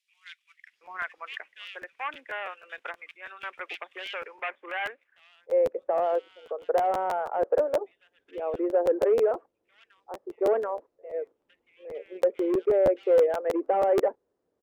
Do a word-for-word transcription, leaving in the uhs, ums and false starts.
una comunicación telefónica donde me transmitían una preocupación sobre un basural eh, que estaba que se encontraba al pueblo y a orillas del río. Así que bueno, eh, me decidí que, que ameritaba ir a